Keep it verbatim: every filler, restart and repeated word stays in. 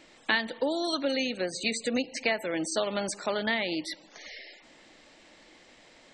And all the believers used to meet together in Solomon's colonnade.